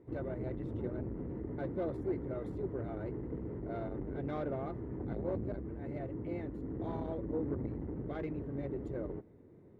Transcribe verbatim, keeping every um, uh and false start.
How about yeah, just chilling. I fell asleep because I was super high. Um, I nodded off. I woke up and I had ants all over me, biting me from head to toe.